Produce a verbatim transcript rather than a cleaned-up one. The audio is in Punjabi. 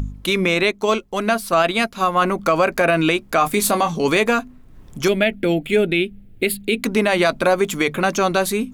ਕੀ ਮੇਰੇ ਕੋਲ ਉਨ੍ਹਾਂ ਸਾਰੀਆਂ ਥਾਵਾਂ ਨੂੰ ਕਵਰ ਕਰਨ ਲਈ ਕਾਫ਼ੀ ਸਮਾਂ ਹੋਵੇਗਾ ਜੋ ਮੈਂ ਟੋਕੀਓ ਦੀ ਇਸ ਇੱਕ ਦਿਨਾ ਯਾਤਰਾ ਵਿੱਚ ਵੇਖਣਾ ਚਾਹੁੰਦਾ ਸੀ?